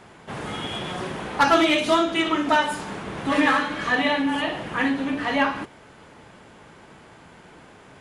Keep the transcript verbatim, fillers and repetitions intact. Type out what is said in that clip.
आता मी एक दोन तीन म्हणताच तुम्ही हात खाली आणणार आहे आणि तुम्ही खाली